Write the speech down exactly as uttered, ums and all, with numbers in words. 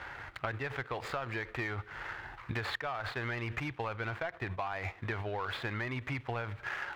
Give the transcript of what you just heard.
a difficult subject to discuss, and many people have been affected by divorce, and many people have